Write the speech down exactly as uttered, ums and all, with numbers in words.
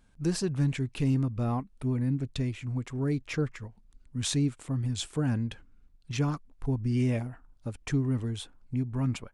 This adventure came about through an invitation which Ray Churchill received from his friend Jacques Pourbiere of Two Rivers, New Brunswick.